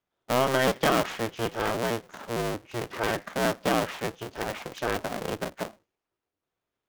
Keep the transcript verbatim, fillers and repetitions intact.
峨眉吊石苣苔为苦苣苔科吊石苣苔属下的一个种。